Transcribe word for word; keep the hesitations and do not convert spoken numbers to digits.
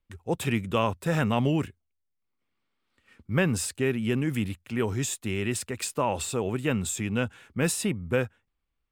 og trygda til henne mor. Mennesker i en uvirkelig og hysterisk ekstase over gjensynet med Sibbe